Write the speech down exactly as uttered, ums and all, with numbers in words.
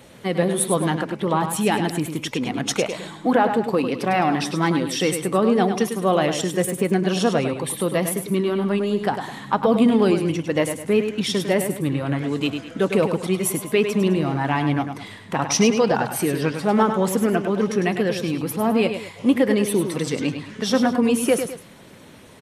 bezuslovna kapitulacija nacističke Njemačke. U ratu koji je trajao nešto manje od šest godina učestvovala je šezdeset jedna država i oko sto deset miliona vojnika, a poginulo je između pedeset pet i šezdeset miliona ljudi, dok je oko trideset pet miliona ranjeno. Tačni podaci o žrtvama, posebno na području nekadašnje Jugoslavije, nikada nisu utvrđeni. Državna komisija